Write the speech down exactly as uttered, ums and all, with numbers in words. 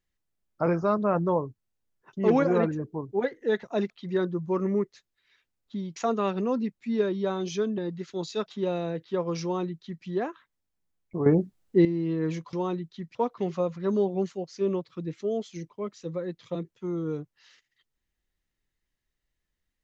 Alexandre Arnold, qui Ah oui, évolue à Alex, Liverpool. oui, Alex Alex qui vient de Bournemouth, qui Alexandre Arnold, et puis euh, il y a un jeune euh, défenseur qui a, qui a rejoint l'équipe hier. Oui. Et euh, je crois à l'équipe, je crois qu'on va vraiment renforcer notre défense. Je crois que ça va être un peu,